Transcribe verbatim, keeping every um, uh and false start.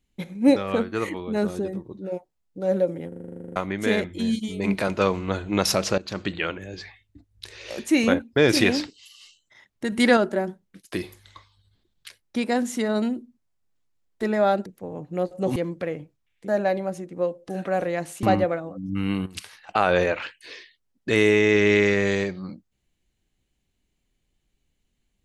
No, yo tampoco, No no, yo sé, tampoco. no, no es lo mío. A mí me, Che, me, me y encanta una, una salsa de champiñones así. Bueno, sí, me decías, sí, te tiro otra. sí. ¿Qué canción te levanta? Tipo, no, no siempre. Te da el ánimo así, tipo, pum para arriba, así Mm, vaya para vos. mm, a ver. eh,